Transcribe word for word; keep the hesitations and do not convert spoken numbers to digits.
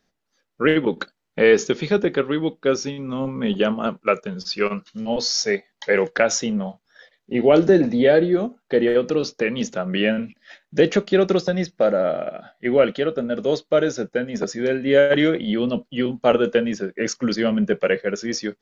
Reebok. Este, fíjate que Reebok casi no me llama la atención, no sé, pero casi no. Igual del diario, quería otros tenis también. De hecho, quiero otros tenis para, igual, quiero tener dos pares de tenis así del diario y uno y un par de tenis exclusivamente para ejercicio.